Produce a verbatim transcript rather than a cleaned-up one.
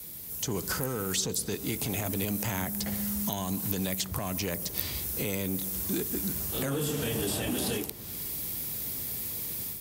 to occur such that it can have an impact on the next project. And Elizabeth made the same mistake.